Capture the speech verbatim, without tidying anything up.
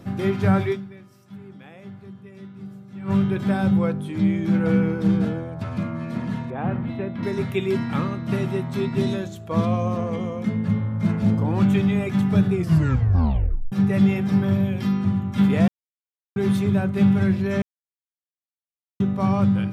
Déjà l'une estimette d'édition de ta voiture. Garde cette bel équilibre entre tes études et le sport. Continue à exploiter ce qui t'anime. Fier de réussir dans tes projets.